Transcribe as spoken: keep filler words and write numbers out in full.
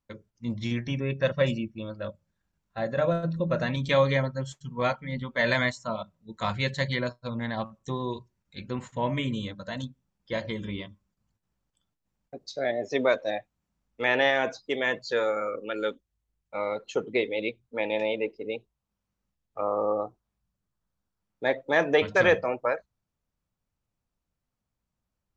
GT तो एक तरफा ही जीती है मतलब। हैदराबाद को पता नहीं क्या हो गया, मतलब शुरुआत में जो पहला मैच था वो काफी अच्छा खेला था उन्होंने, अब तो एकदम फॉर्म में ही नहीं है, पता नहीं क्या खेल रही है। अच्छा, ऐसी बात है। मैंने आज की मैच अ, मतलब अ, छूट गई मेरी, मैंने नहीं देखी थी। अ, मैं मैं देखता अच्छा। रहता हूँ पर